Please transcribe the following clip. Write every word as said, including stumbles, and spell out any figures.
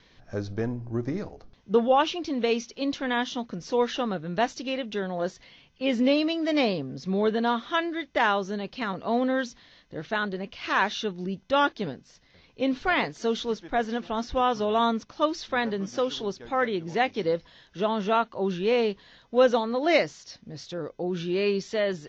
has been revealed. The Washington-based International Consortium of Investigative Journalists is naming the names more than one hundred thousand account owners. They're found in a cache of leaked documents. In France, Socialist President François Hollande's close friend and Socialist Party executive, Jean-Jacques Augier, was on the list. Mister Augier says